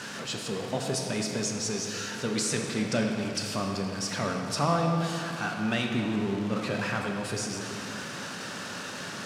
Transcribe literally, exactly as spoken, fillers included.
For office-based businesses that we simply don't need to fund in this current time. Uh, maybe we will look at having offices